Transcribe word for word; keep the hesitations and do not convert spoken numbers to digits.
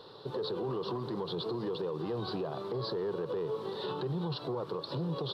Que según los últimos estudios de audiencia S R P, tenemos cuatrocientos